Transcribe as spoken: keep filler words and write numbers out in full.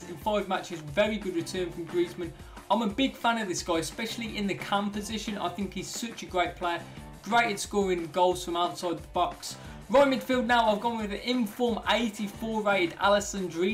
In five matches, very good return from Griezmann. I'm a big fan of this guy, especially in the cam position. I think he's such a great player. Great at scoring goals from outside the box. Right midfield now, I've gone with an inform eighty-four rated Alessandrini.